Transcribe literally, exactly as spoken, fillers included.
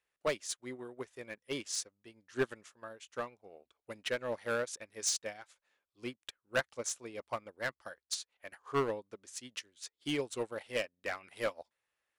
Twice we were within an ace of being driven from our stronghold when General Harris and his staff leaped recklessly upon the ramparts and hurled the besiegers heels over head downhill.